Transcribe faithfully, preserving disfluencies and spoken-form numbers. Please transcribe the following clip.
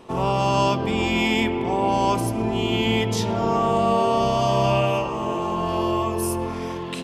Aby postni czas.